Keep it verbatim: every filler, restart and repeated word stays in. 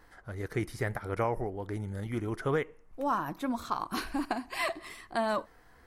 呃，也可以提前打个招呼，我给你们预留车位。哇，这么好。呃